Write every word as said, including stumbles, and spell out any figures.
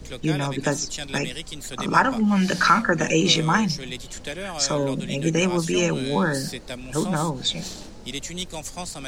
you know, because like a lot of them wanted to conquer the Asia Minor. So maybe they will be at war. Who knows? Yeah.